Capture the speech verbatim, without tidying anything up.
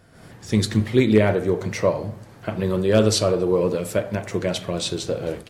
Things completely out of your control happening on the other side of the world that affect natural gas prices that are